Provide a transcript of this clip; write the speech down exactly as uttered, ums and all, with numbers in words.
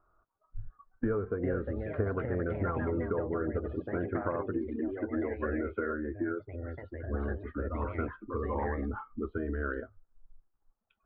The other thing is, is the camera game has now moved over into the suspension property. It used to be over in this area here. And it just made more sense to put it all in the same area.